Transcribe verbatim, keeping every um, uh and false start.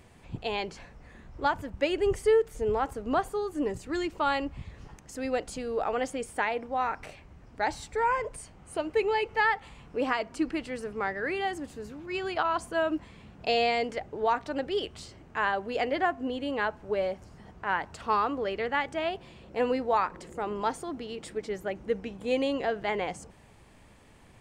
and lots of bathing suits and lots of mussels, and it's really fun. So we went to, I want to say Sidewalk Restaurant, something like that. We had two pitchers of margaritas, which was really awesome, and walked on the beach. Uh, we ended up meeting up with uh, Tom later that day, and we walked from Muscle Beach, which is like the beginning of Venice,